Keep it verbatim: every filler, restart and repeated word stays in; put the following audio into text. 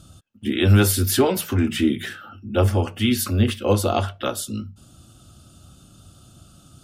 Die Investitionspolitik darf auch dies nicht außer Acht lassen.